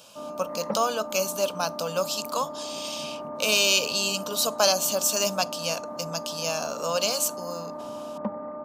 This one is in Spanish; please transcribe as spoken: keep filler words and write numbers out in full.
porque todo lo que es dermatológico, eh, e incluso para hacerse desmaquilla, desmaquilladores, uh,